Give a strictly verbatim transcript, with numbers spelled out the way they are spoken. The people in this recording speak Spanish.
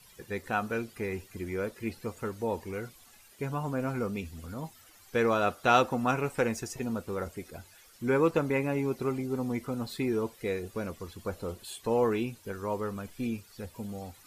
de Campbell que escribió de Christopher Vogler, que es más o menos lo mismo, ¿no? Pero adaptado con más referencias cinematográficas. Luego también hay otro libro muy conocido que, bueno, por supuesto, Story, de Robert McKee, es como